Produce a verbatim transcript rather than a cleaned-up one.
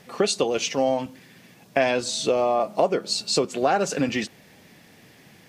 crystal as strong as uh, others. So it's lattice energies.